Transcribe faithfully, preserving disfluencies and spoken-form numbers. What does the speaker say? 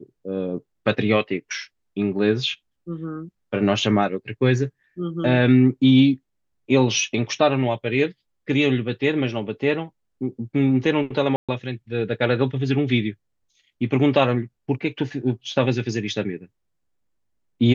uh, patrióticos ingleses, uhum. para não chamar outra coisa, uhum. um, e eles encostaram-no à parede, queriam-lhe bater, mas não bateram, meteram um telemóvel à frente da, da cara dele para fazer um vídeo. E perguntaram-lhe, porquê é que tu, tu estavas a fazer isto à miúda? E